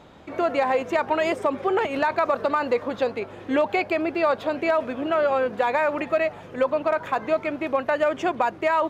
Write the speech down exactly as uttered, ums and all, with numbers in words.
दिखाई आपण ए संपूर्ण इलाका वर्तमान देखुंट लोके केमिति अच्छा विभिन्न जगह गुड़िक लोकंर खाद्य केमिति बंटा जाउछ बात्या